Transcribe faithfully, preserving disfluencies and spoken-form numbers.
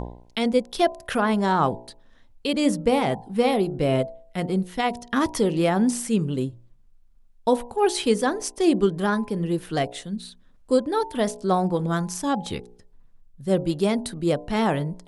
And it kept crying out, "It is bad, very bad, and in fact utterly unseemly." Of course, his unstable drunken reflections could not rest long on one subject. There began to be apparent